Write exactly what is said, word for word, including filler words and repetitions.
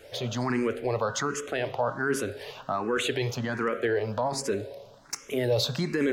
actually joining with one of our church plant partners and uh, worshiping together up there in Boston. And uh, so keep them in